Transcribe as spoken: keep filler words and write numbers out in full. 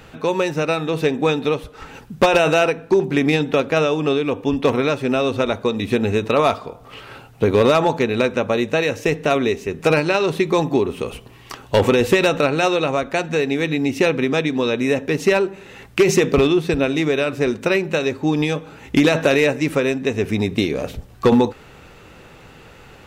comenzarán los encuentros para dar cumplimiento a cada uno de los puntos relacionados a las condiciones de trabajo. Recordamos que en el acta paritaria se establece traslados y concursos, ofrecer a traslado las vacantes de nivel inicial, primario y modalidad especial que se producen al liberarse el treinta de junio y las tareas diferentes definitivas. Como